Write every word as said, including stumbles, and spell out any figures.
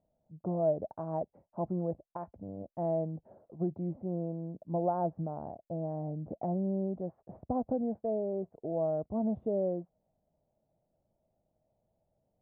good at helping with acne and reducing melasma and any just spots on your face or blemishes.